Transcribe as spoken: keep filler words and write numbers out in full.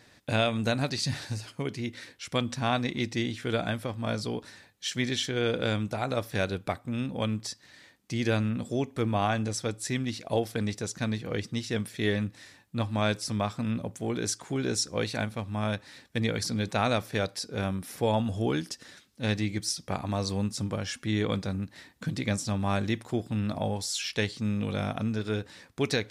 Ähm, dann hatte ich so die spontane Idee, ich würde einfach mal so schwedische ähm, Dala-Pferde backen und die dann rot bemalen. Das war ziemlich aufwendig, das kann ich euch nicht empfehlen, nochmal zu machen, obwohl es cool ist, euch einfach mal, wenn ihr euch so eine Dala-Pferd-Form ähm, holt, äh, die gibt's bei Amazon zum Beispiel, und dann könnt ihr ganz normal Lebkuchen ausstechen oder andere Butter